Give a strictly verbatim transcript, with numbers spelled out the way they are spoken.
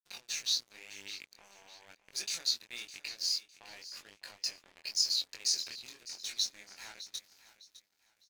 interestingly, uh, it was interesting to me because I create content on a consistent basis, but you did it most recently on how to